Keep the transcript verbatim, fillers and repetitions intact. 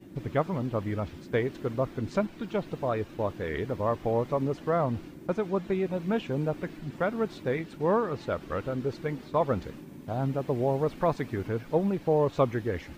But the government of the United States could not consent to justify its blockade of our port on this ground, as it would be an admission that the Confederate States were a separate and distinct sovereignty, and that the war was prosecuted only for subjugation.